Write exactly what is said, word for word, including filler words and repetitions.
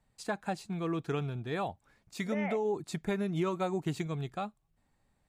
시작하신 걸로 들었는데요. 지금도 네. 집회는 이어가고 계신 겁니까?